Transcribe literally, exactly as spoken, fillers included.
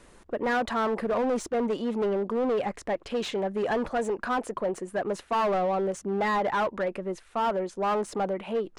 But now Tom could only spend the evening in gloomy expectation of the unpleasant consequences that must follow on this mad outbreak of his father's long-smothered hate.